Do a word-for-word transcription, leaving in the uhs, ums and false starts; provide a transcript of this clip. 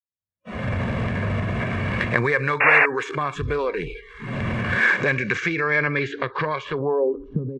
And we have no greater responsibility than to defeat our enemies across the world so they